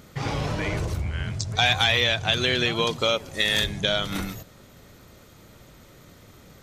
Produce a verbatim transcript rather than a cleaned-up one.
I I, uh, I literally woke up and um.